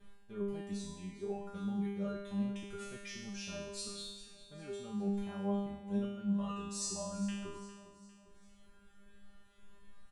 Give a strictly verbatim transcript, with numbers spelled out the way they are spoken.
There are papers in New York that long ago came to perfection of shamelessness, and there is no more power in venom and mud and slime and good.